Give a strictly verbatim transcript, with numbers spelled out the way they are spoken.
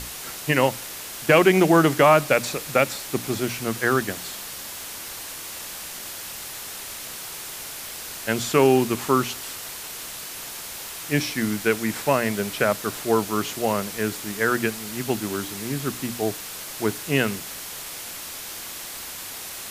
You know, doubting the word of God, that's, that's the position of arrogance. And so the first issue that we find in chapter four, verse one, is the arrogant and evildoers, and these are people within